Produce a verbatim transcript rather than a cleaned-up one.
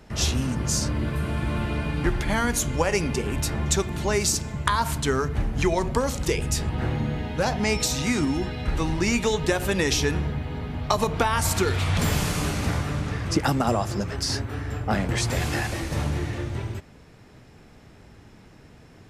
Jeans. Your parents' wedding date took place after your birth date. That makes you the legal definition of a bastard. See, I'm not off limits. I understand that.